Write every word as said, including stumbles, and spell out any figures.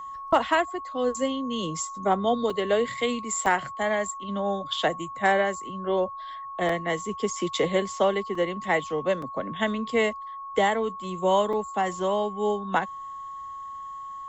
حرف تازه‌ای نیست و ما مدل‌های خیلی سخت‌تر از این و شدیدتر از این رو نزدیک سی چهل ساله که داریم تجربه میکنیم. همین که در و دیوار و فضا و مک...